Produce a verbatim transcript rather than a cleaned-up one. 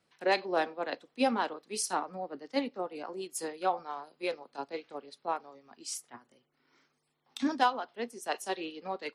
regulējumu varētu piemērot visā novada teritorijā līdz jaunā vienotā teritorijas plānojuma izstrādei. Un tālāk precizēts arī noteikumi